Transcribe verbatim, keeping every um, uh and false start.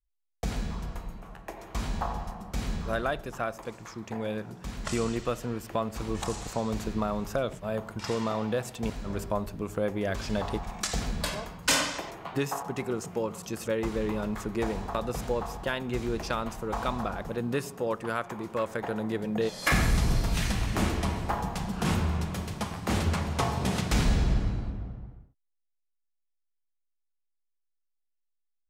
I like this aspect of shooting where the only person responsible for performance is my own self. I control my own destiny. I'm responsible for every action I take. This particular sport's just very, very unforgiving. Other sports can give you a chance for a comeback, but in this sport you have to be perfect on a given day.